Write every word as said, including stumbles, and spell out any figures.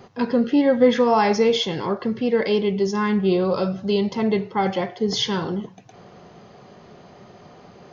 A computer visualization or computer-aided design view of the intended project is shown.